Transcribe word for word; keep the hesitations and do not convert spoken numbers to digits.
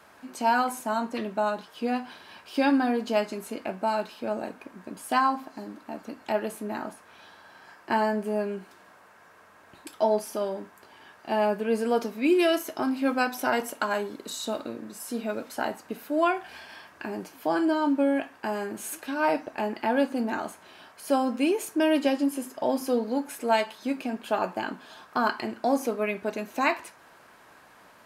tell something about her, her marriage agency, about her, like themselves and everything else. And um, also uh, there is a lot of videos on her websites. I show, see her websites before, and phone number and Skype and everything else. So these marriage agencies also looks like you can trust them. Ah, and also very important fact,